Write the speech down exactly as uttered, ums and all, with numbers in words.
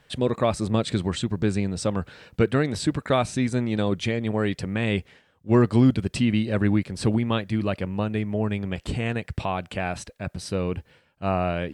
motocross as much because we're super busy in the summer. But during the Supercross season, you know, January to May, we're glued to the T V every week. And so we might do like a Monday morning mechanic podcast episode. Uh,